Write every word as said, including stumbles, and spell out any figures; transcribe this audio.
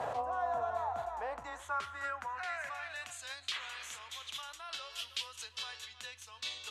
Make disappear, want this violence and crime. So much man I love to fuss and fight, we take some